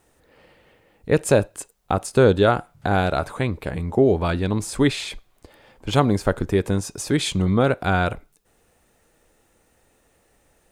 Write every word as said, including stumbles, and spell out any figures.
Ett sätt att stödja är att skänka en gåva genom Swish. Församlingsfakultetens Swish-nummer är